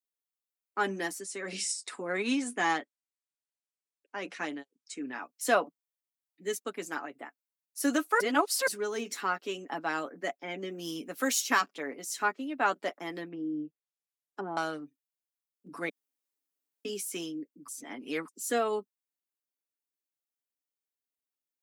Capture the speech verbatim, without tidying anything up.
unnecessary stories that I kind of tune out. So this book is not like that. So the first Dinofsor is really talking about the enemy. The first chapter is talking about the enemy of great facing. So